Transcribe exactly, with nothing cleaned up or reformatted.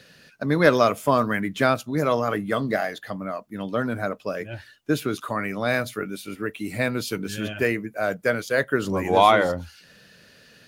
I mean, we had a lot of fun, Randy Johnson. We had a lot of young guys coming up, you know, learning how to play. Yeah. This was Corny Lansford. This was Ricky Henderson. This yeah. was David uh, Dennis Eckersley. McGuire.